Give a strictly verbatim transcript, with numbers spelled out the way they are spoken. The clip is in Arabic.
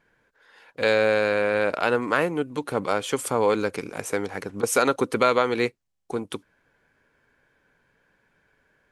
آه انا معايا النوت بوك، هبقى اشوفها واقول لك الاسامي الحاجات. بس انا كنت بقى بعمل ايه، كنت